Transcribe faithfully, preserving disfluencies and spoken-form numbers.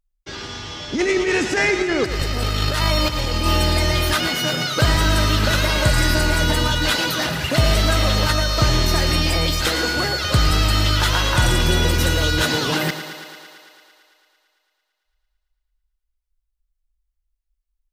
You need me to save you!